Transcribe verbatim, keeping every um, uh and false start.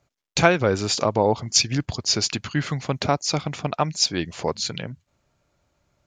Teilweise ist aber auch im Zivilprozess die Prüfung von Tatsachen von Amts wegen vorzunehmen.